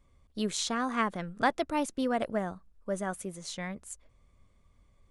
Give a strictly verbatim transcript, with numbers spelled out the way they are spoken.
"You shall have him, let the price be what it will," was Elsie's assurance.